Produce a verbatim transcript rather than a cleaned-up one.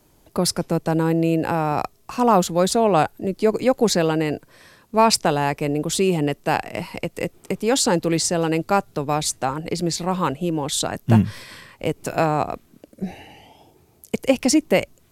koska tota noin, niin, äh, halaus voisi olla nyt joku sellainen vastalääke niin kuin siihen, että et, et, et jossain tulisi sellainen katto vastaan, esimerkiksi rahan himossa, että mm. et, äh, et ehkä sitten